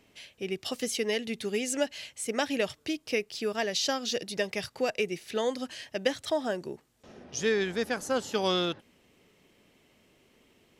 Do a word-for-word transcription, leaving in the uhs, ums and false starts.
Et les professionnels du tourisme, c'est Marie-Laure Pic qui aura la charge du Dunkerquois et des Flandres, Bertrand Ringot. Je vais faire ça sur... Euh